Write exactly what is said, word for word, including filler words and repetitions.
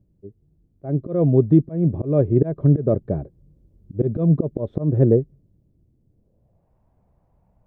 ତାଙ୍କର ମୁଦି ପାଇଁ ଭଲ ହୀରା ଖଣ୍ଡେ ଦରକାର। ବେଗମଙ୍କ ପସନ୍ଦ ହେଲେ